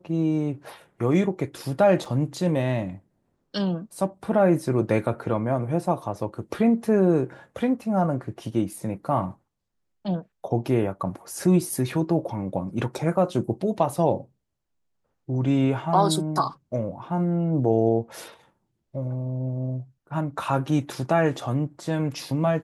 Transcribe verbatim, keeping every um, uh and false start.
이 여유롭게 두 달 전쯤에 응, 서프라이즈로 내가 그러면 회사 가서 그 프린트, 프린팅하는 그 기계 있으니까 응. 거기에 약간 뭐 스위스 효도 관광 이렇게 해가지고 뽑아서 우리 아, 한, 좋다. 어, 한 뭐, 어, 한 가기 두 달 전쯤 주말